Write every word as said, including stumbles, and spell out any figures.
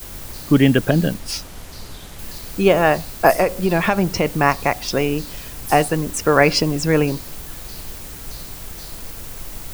good independence. Yeah, uh, you know, having Ted Mack actually as an inspiration is really important.